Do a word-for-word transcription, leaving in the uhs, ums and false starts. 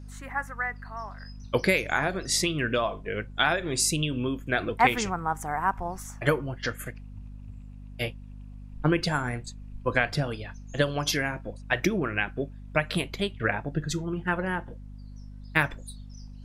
She has a red collar. Okay, I haven't seen your dog, dude. I haven't even seen you move from that location. Everyone loves our apples. I don't want your freaking... Hey, how many times what I tell you? I don't want your apples. I do want an apple, but I can't take your apple because you won't let me have an apple. Apples.